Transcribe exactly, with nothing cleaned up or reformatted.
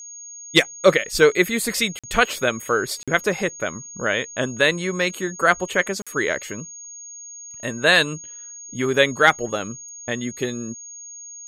Yeah, okay, so if you succeed to touch them first, you have to hit them, right? And then you make your grapple check as a free action. And then you then grapple them, and you can